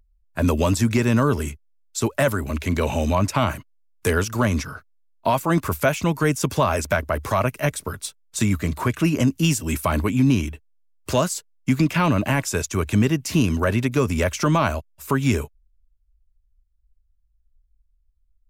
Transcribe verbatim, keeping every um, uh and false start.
and the ones who get in early so everyone can go home on time. There's Grainger, offering professional-grade supplies backed by product experts so you can quickly and easily find what you need. Plus, you can count on access to a committed team ready to go the extra mile for you.